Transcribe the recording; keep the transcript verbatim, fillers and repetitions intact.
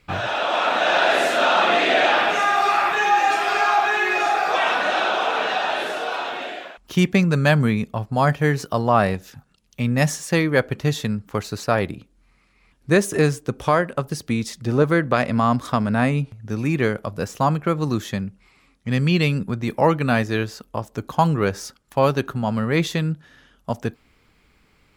Keeping the memory of martyrs alive, a necessary repetition for society. This is the part of the speech delivered by Imam Khamenei, the leader of the Islamic Revolution, in a meeting with the organizers of the Congress for the commemoration of the